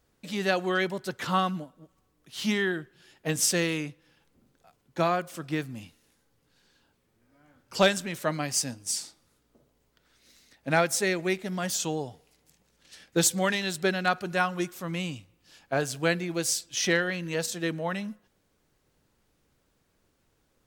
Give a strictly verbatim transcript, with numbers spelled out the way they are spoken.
Thank you that we're able to come here and say, God, forgive me. Cleanse me from my sins. And I would say, awaken my soul. This morning has been an up and down week for me. As Wendy was sharing yesterday morning,